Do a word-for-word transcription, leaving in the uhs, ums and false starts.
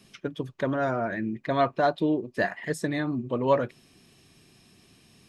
مشكلته في الكاميرا، ان الكاميرا بتاعته تحس ان هي مبلوره